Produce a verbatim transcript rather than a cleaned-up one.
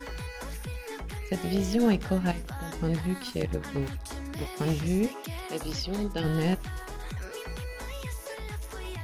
Cette vision est correcte d'un point de vue qui est le vôtre. Le point de vue, la vision d'un être